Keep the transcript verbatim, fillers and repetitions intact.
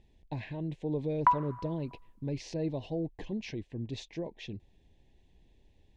A handful of earth on a dike may save a whole country from destruction.